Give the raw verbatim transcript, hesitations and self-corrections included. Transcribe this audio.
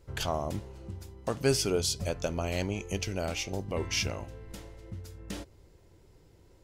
com or visit us at the Miami International Boat Show.